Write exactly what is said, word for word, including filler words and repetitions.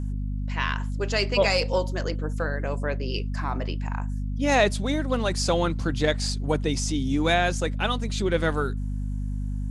path, which I think well, I ultimately preferred over the comedy path. Yeah, it's weird when like someone projects what they see you as. Like, I don't think she would have ever